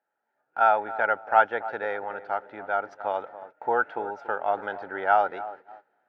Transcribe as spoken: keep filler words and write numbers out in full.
Uh, we've got a project today I want to talk to you about. It's called Core Tools for Augmented Reality.